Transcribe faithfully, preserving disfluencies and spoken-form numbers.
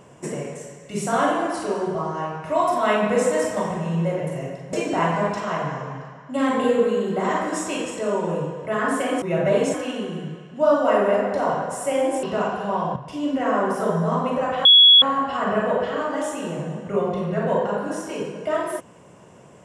decided to by Protyne Business Company Limited ที่ Bangkok Thailand งาน เอ วี และ Acoustics โดยร้าน Sense We are based inดับเบิลยู ดับเบิลยู ดับเบิลยู ดอท เซนส์ ดอท คอม ทีมเราส่งมอบมิตรภาพผ่านระบบภาพและเสียงรวมถึงระบบอะคูสติกการ